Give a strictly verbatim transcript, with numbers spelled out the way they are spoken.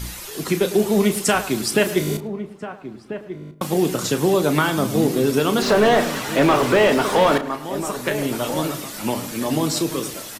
הוא נפצע כאילו, סטפלי, הוא נפצע כאילו, סטפלי עברו, תחשבו רגע מה הם עברו, זה לא משנה, הם הרבה, נכון, הם המון שחקנים, הם המון סופרסטאר.